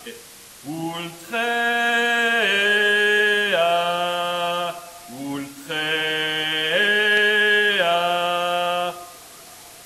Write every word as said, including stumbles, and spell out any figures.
Ultrea, Ultrea.